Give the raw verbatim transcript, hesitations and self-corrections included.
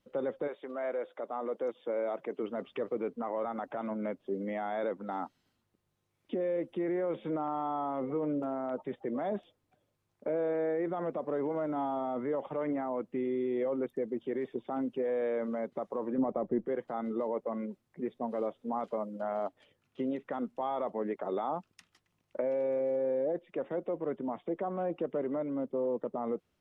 Τελευταίες ημέρες καταναλωτές αρκετούς να επισκέπτονται την αγορά, να κάνουν έτσι μια έρευνα και κυρίως να δουν τις τιμές. Ε, είδαμε τα προηγούμενα δύο χρόνια ότι όλες οι επιχειρήσεις, αν και με τα προβλήματα που υπήρχαν λόγω των κλειστών καταστημάτων, ε, κινήθηκαν πάρα πολύ καλά. Ε, έτσι και φέτος προετοιμαστήκαμε και περιμένουμε το καταναλωτή.